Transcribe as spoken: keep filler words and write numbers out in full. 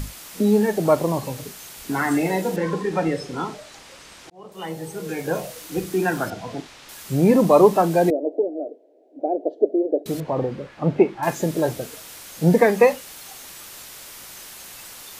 ఈయనైతే butter note ఉంటుంది. నా నేనైతే బ్రెడ్ ప్రిఫర్ చేస్తున్నా. Four slices bread with peanut butter. Okay, మీరు బరువు తగ్గాలి అనుకో ఉన్నారు, దాని ఫస్ట్ పీస్ తెచ్చుకుని పడదు, అంతే, యాజ్ సింపుల్ యాజ్ దట్. ఎందుకంటే